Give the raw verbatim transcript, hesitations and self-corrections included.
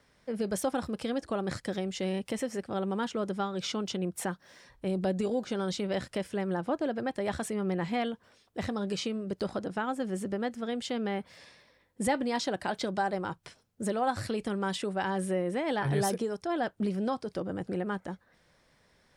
ובסוף אנחנו מכירים את כל המחקרים, שכסף זה כבר ממש לא הדבר הראשון שנמצא בדירוג של אנשים ואיך כיף להם לעבוד, אלא באמת היחס עם המנהל, איך הם מרגישים בתוך הדבר הזה, וזה באמת דברים שהם, זה הבנייה של ה-culture bottom up. זה לא להחליט על משהו ואז זה, אלא להגיד אותו, אלא לבנות אותו באמת מלמטה.